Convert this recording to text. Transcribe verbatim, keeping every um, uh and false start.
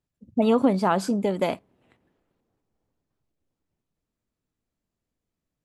很有混淆性，对不对？